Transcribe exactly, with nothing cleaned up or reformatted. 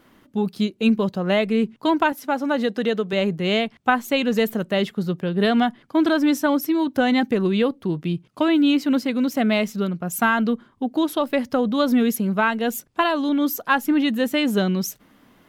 P U C em Porto Alegre, com participação da diretoria do B R D E, parceiros estratégicos do programa, com transmissão simultânea pelo YouTube. Com início no segundo semestre do ano passado, o curso ofertou duas mil e cem vagas para alunos acima de dezesseis anos.